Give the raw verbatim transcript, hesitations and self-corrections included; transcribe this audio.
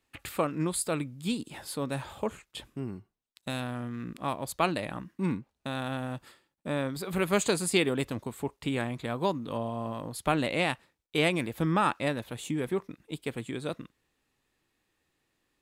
i hvert fall nostalgi, så det holdt mm. um, å spille det igjen. Mm. Uh, uh, for det første så sier det jo litt om hvor fort tida egentlig har gått, og, og spillet er egentlig, for meg er det fra tjue fjorten, ikke fra tjue sytten.